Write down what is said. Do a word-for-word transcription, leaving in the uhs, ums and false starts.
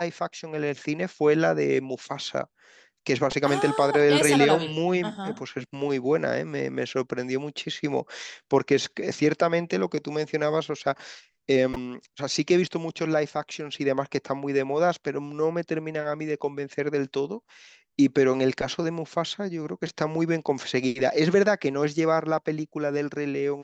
live action en el cine fue la de Mufasa, que es básicamente ah, el padre del Rey León, muy, pues es muy buena, ¿eh? me, me sorprendió muchísimo, porque es que, ciertamente lo que tú mencionabas, o sea, eh, o sea, sí que he visto muchos live actions y demás que están muy de modas, pero no me terminan a mí de convencer del todo. Y pero en el caso de Mufasa yo creo que está muy bien conseguida. Es verdad que no es llevar la película del Rey León